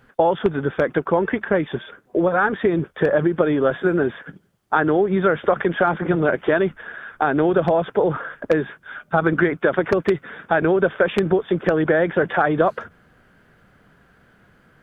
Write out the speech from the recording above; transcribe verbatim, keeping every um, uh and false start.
Also the defective concrete crisis. What I'm saying to everybody listening is, I know you are stuck in traffic in Letterkenny. I know the hospital is having great difficulty. I know the fishing boats in Killybegs are tied up.